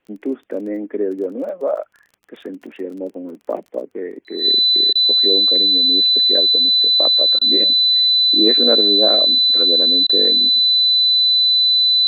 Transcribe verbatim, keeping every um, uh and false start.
incluso también creo yo nueva, que se entusiasmó con el Papa, que, que, que cogió un cariño muy especial con este Papa también. Y es una realidad verdaderamente